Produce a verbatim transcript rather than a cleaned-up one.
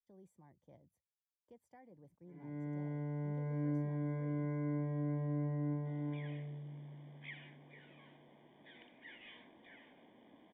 Actually smart kids. Get started with Greenlight today and get your first month